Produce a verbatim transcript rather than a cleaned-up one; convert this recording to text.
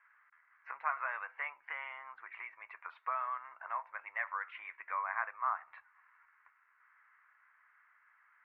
Sometimes I overthink things, which leads me to postpone and ultimately never achieve the goal I had in mind.